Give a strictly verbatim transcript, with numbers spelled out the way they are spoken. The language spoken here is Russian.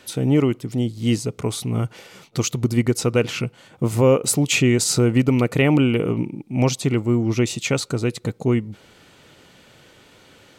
функционирует, и в ней есть запрос на то, чтобы двигаться дальше. В случае с видом на Кремль, можете ли вы уже сейчас сказать, какой